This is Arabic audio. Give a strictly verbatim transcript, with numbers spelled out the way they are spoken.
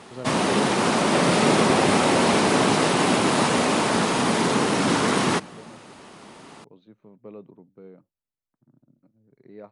وظيفة في بلد أوروبية. إيه